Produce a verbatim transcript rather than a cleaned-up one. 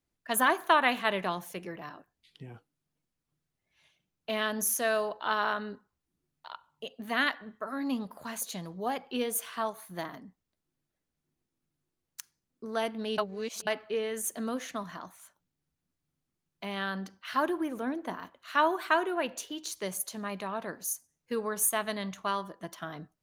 'Cause I thought I had it all figured out. Yeah. And so, um, uh, i that burning question, "What is health then?" led me to wish what is emotional health? And how do we learn that? How how do I teach this to my daughters who were seven and twelve at the time?